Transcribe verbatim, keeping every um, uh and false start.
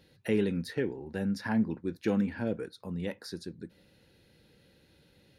Ailing Tyrrell then tangled with Johnny Herbert on the exit of the